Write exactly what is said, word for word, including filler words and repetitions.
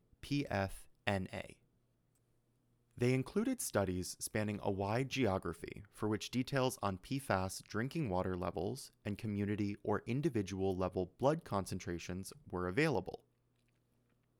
P F N A. They included studies spanning a wide geography for which details on P FAS drinking water levels and community or individual level blood concentrations were available.